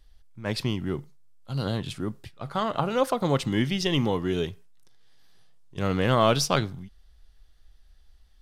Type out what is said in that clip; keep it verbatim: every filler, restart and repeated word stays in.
makes me real, I don't know, just real, I can't, I don't know if I can watch movies anymore, really. You know what I mean? I just like...